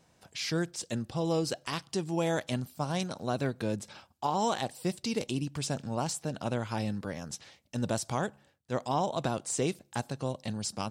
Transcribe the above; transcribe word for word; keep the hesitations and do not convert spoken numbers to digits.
shirts and polos, activewear, and fine leather goods, all at fifty to eighty percent less than other high-end brands. And the best part? They're all about safe, ethical, and responsible